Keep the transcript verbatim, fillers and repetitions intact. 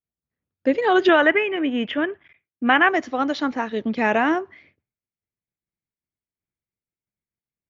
ببین حالا جالبه اینو میگی، چون منم اتفاقا داشتم تحقیق میکردم.